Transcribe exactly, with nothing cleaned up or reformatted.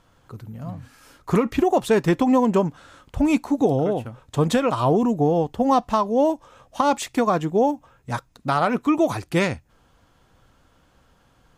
거든요. 음. 그럴 필요가 없어요. 대통령은 좀 통이 크고 그렇죠. 전체를 아우르고 통합하고 화합시켜가지고 약 나라를 끌고 갈게.